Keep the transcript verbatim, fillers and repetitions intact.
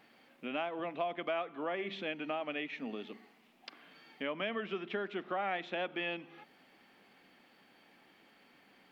Tonight we're going to talk about grace and denominationalism. You know, members of the Church of Christ have been